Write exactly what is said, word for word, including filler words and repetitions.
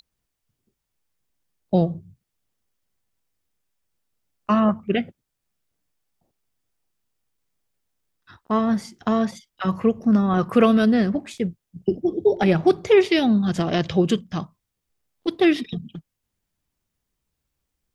어. 아, 그래? 아, 시- 아, 시- 아, 그렇구나. 그러면은 혹시, 호, 호- 아, 야, 호텔 수영 하자. 야, 더 좋다. 호텔 수영.